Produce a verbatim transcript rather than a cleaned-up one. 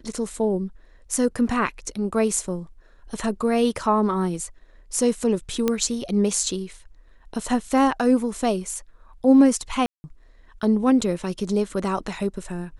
little form, so compact and graceful, of her grey calm eyes, so full of purity and mischief, of her fair oval face, almost pale, and wonder if I could live without the hope of her,